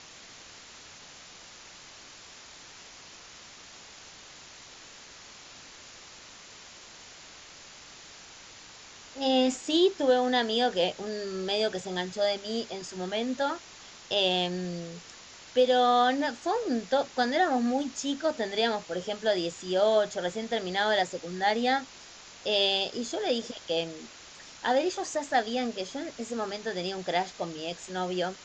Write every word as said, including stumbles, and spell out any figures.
Eh, sí, tuve un amigo que, un medio que se enganchó de mí en su momento, em, pero no- fue un to- cuando éramos muy chicos, tendríamos, por ejemplo, dieciocho, recién terminado la secundaria, eh, y yo le dije que, a ver, ellos ya sabían que yo en ese momento tenía un crush con mi exnovio,